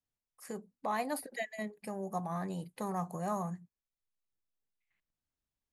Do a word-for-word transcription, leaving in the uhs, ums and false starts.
그 마이너스 되는 경우가 많이 있더라고요.